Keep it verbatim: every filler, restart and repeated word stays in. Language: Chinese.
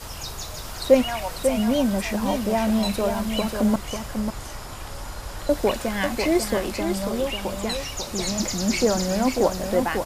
所以呢，我们在念的时候不要念作做克梦。果酱啊，之所以叫牛油果酱，里面肯定是有牛油果的，对吧？